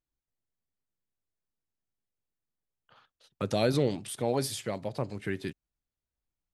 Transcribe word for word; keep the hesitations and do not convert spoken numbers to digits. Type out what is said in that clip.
Bah, t'as raison, parce qu'en vrai, c'est super important la ponctualité.